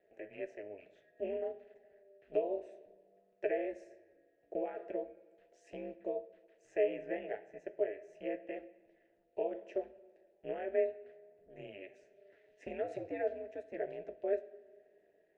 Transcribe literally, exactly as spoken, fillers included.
de diez segundos. uno, dos, tres, cuatro, cinco, seis, venga, sí se puede. siete, ocho, nueve, diez. Si no sintieras mucho estiramiento, puedes